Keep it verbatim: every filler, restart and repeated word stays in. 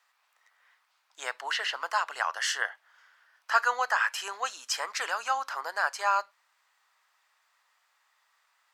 也不是什么大不了的事。他跟我打听我以前治疗腰疼的那家